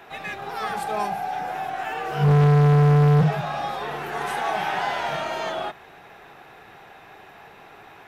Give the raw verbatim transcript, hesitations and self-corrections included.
First off,